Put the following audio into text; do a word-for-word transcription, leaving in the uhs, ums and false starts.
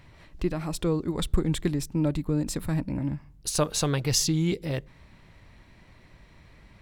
det, der har stået øverst på ønskelisten, når de er gået ind til forhandlingerne. Så, så man kan sige, at